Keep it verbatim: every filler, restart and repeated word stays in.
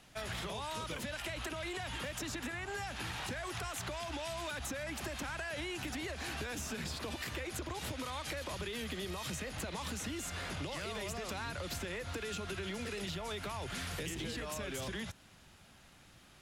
Oh, aber vielleicht geht er noch rein. Jetzt ist er drinnen. Zählt das Goal mal. Er zeigt dort her. Irgendwie. Der Stock geht zum Bruch vom Rageb. Aber irgendwie im Nachsetzen machen sie es. No, ja, ich weiss nicht wer. Ob es der Hetter ist oder der Jüngere, ist ja egal. Es ist, ist jetzt egal, ja. drei